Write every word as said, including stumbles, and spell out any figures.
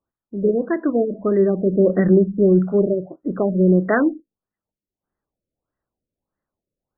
Debekatu beharko lirateke erlijio ikurrek ikasgeletan?